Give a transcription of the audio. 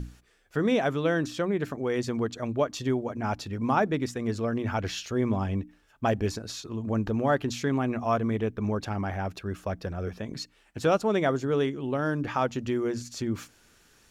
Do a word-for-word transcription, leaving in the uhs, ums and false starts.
For me, I've learned so many different ways in which and what to do, what not to do. My biggest thing is learning how to streamline my business. When the more I can streamline and automate it, the more time I have to reflect on other things. And so that's one thing I was really learned how to do, is to